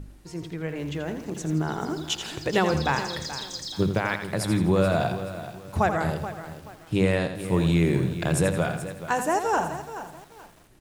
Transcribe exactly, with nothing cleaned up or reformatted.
We seem to be really enjoying. Thanks so much. But now we're back. We're back as we were. Quite right. Here for you, as ever. As ever.